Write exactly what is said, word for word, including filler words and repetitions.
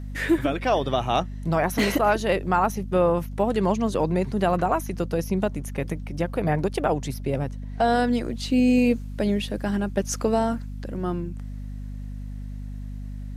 Veľká odvaha. No ja som myslela, že mala si v, v pohode možnosť odmietnúť, ale dala si to, to je sympatické. Tak ďakujeme. A kto teba učí spievať? Uh, mne učí pani učiteľka Hana Pecková, ktorú mám